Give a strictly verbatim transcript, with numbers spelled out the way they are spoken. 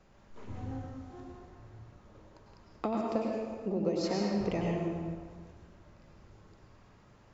автор гугасян прямо